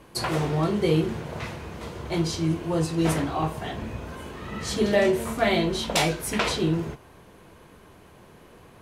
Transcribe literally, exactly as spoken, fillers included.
School one day, and she was raised an orphan. She learned French by teaching